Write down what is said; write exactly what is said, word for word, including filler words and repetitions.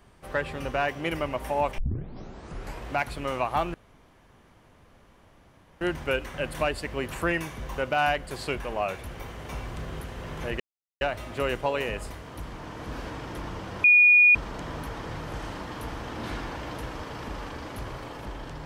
Pressure in the bag, minimum of five, maximum of one hundred, but it's basically trim the bag to suit the load. There you go, enjoy your poly airs.